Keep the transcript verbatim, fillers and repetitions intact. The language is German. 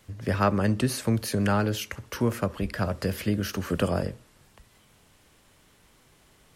Wir haben ein dysfunktionales Strukturfabrikat der Pflegestufe drei.